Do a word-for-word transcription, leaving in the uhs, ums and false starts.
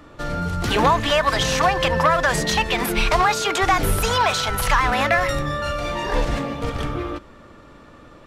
You won't be able to shrink and grow those chickens unless you do that sea mission, Skylander.